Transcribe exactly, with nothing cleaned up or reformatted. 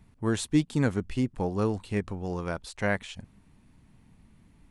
We're speaking of a people little capable of abstraction.